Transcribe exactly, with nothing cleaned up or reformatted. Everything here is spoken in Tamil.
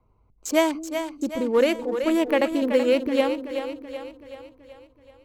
ச்சே, இப்படி ஒரே குப்பையா கிடக்கு இந்த ஏடிஎம்.